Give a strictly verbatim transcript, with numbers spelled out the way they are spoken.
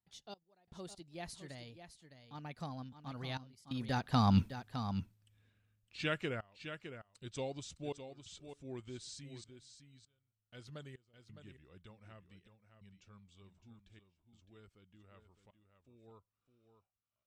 of what I posted yesterday, yesterday on my column on, on reality steve dot com. Check it out. Check it out. It's all the spoil all the spoil for this season. This season. As many as I can give you. I don't have the don't have in terms of who takes with. I do have her five, four.